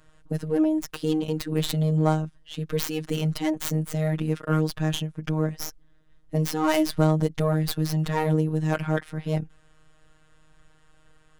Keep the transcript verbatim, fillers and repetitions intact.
With women's keen intuition in love, she perceived the intense sincerity of Earl's passion for Doris, and saw as well that Doris was entirely without heart for him.